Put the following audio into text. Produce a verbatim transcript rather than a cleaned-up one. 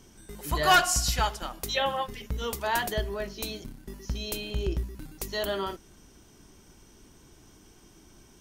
For that, God's shut up. Your mom is so bad that when she she said on